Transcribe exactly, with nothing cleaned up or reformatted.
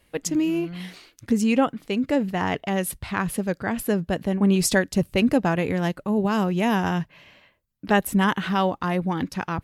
But to mm-hmm. me, because you don't think of that as passive aggressive, but then when you start to think about it, you're like, oh, wow, yeah, that's not how I want to operate.